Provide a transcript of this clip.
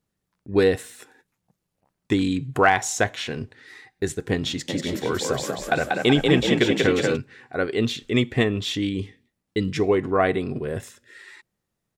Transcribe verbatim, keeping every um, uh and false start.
with the brass section is the pin she's keeping for herself. Out of any pin she could have chosen, out of any pin she enjoyed writing with,